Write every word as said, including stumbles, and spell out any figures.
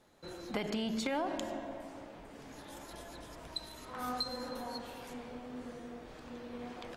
The teacher